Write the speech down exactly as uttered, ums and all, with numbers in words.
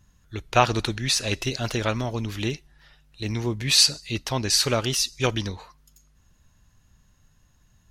Le parc d'autobus a été intégralement renouvelé, les nouveaux bus étant des Solaris Urbino.